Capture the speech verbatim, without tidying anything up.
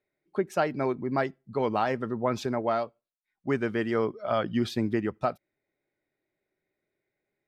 Quick side note, we might go live every once in a while with a video uh, using video platform.